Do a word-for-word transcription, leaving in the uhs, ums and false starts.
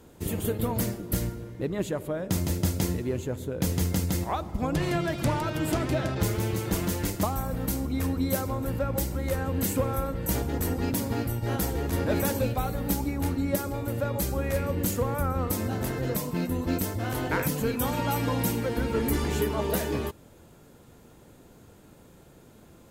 Sur ce ton, mes bien chers frères, mes bien chères sœurs, reprenez avec moi tous en cœur. Pas de boogie-woogie avant de faire vos prières du soir. Ne faites pas de boogie-woogie avant de faire vos prières du soir. Maintenant l'amour est devenu péché mortel.